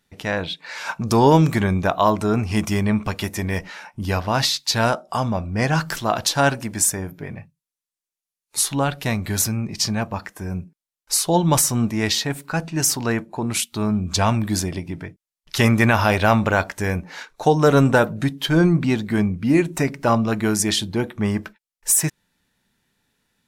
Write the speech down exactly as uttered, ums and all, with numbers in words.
Doğum gününde aldığın hediyenin paketini yavaşça ama merakla açar gibi sev beni. Sularken gözünün içine baktığın, solmasın diye şefkatle sulayıp konuştuğun cam güzeli gibi, kendine hayran bıraktığın, kollarında bütün bir gün bir tek damla gözyaşı dökmeyip